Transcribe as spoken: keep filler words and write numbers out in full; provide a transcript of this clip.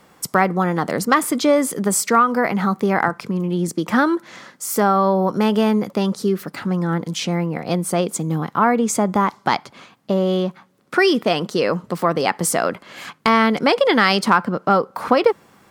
spread one another's messages, the stronger and healthier our communities become. So Megan, thank you for coming on and sharing your insights. I know I already said that, but a pre-thank you before the episode. And Megan and I talk about quite a